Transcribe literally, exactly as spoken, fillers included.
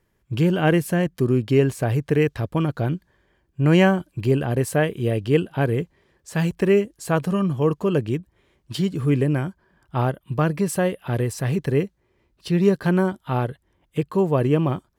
ᱜᱮᱞᱟᱨᱮᱥᱟᱭ ᱛᱩᱨᱩᱭᱜᱮᱞ ᱥᱟᱹᱦᱤᱛ ᱨᱮ ᱛᱷᱟᱯᱚᱱ ᱟᱠᱟᱱ ᱱᱚᱭᱟᱹ ᱜᱮᱞᱟᱨᱮᱥᱟᱭ ᱮᱭᱟᱭᱜᱮᱞ ᱟᱨᱮ ᱥᱟᱹᱦᱤᱛ ᱨᱮ ᱥᱟᱫᱷᱟᱨᱚᱱ ᱦᱚᱲ ᱠᱚ ᱞᱟᱹᱜᱤᱫ ᱡᱷᱤᱡ ᱦᱩᱭ ᱞᱮᱱᱟ ᱟᱨ ᱵᱟᱨᱜᱮᱥᱟᱭ ᱟᱨᱮ ᱥᱟᱹᱦᱤᱛ ᱨᱮ ᱪᱤᱲᱤᱭᱟᱹᱠᱷᱟᱱᱟ ᱟᱨ ᱮᱠᱳᱭᱟᱨᱤᱭᱟᱢ ᱟᱜ